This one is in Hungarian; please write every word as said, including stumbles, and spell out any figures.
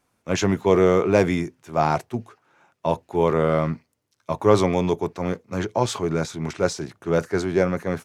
És amikor Levit vártuk, akkor, akkor azon gondolkodtam, hogy na és az, hogy lesz, hogy most lesz egy következő gyermekem,